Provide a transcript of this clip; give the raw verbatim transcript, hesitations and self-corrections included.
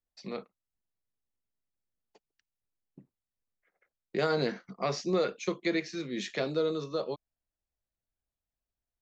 Aslında yani aslında çok gereksiz bir iş. Kendi aranızda o